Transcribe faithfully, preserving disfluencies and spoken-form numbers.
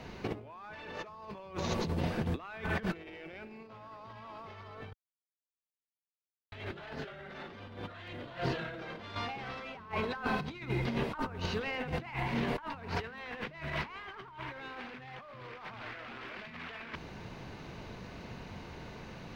Why, it's almost like being in love. Harry, I love you. I wish you in a peck. I wish you in a peck. And a hug around the neck. Oh, a hug around the neck.